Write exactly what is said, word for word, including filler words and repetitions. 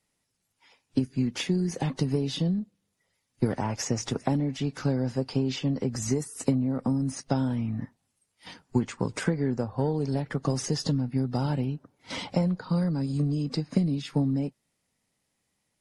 If you choose activation, your access to energy clarification exists in your own spine, which will trigger the whole electrical system of your body, and karma you need to finish will make